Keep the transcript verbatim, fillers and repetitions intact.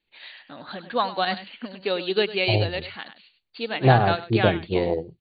嗯，很壮观，就一个接一个的产，基本上到第二天。